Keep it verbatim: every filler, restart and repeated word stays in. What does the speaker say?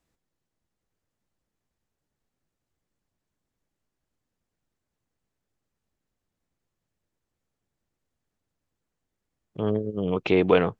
Mm, ok, bueno.